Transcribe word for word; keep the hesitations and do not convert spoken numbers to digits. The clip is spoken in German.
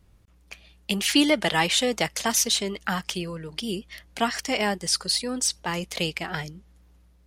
In viele Bereiche der klassischen Archäologie brachte er Diskussionsbeiträge ein.